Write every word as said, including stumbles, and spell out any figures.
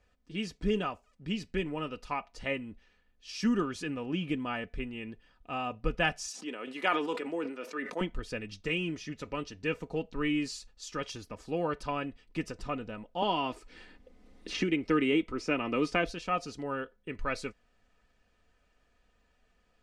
He's been a he's been one of the top ten shooters in the league, in my opinion. Uh, but that's, you know, you got to look at more than the three-point percentage. Dame shoots a bunch of difficult threes, stretches the floor a ton, gets a ton of them off. Shooting thirty-eight percent on those types of shots is more impressive.